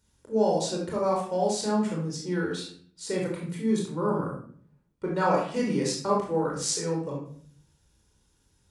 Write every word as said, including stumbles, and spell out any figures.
Walls had cut off all sound from his ears, save a confused murmur, but now a hideous uproar assailed them.